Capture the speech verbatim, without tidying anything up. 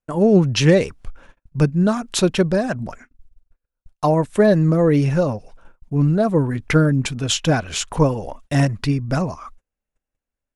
old jape, but not such a bad one. Our friend Murray Hill will never return to the status quo ante belloc.